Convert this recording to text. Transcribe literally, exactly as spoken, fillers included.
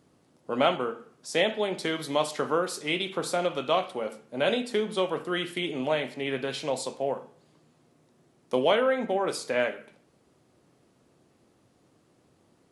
Remember, sampling tubes must traverse eighty percent of the duct width, and any tubes over three feet in length need additional support. The wiring board is staggered.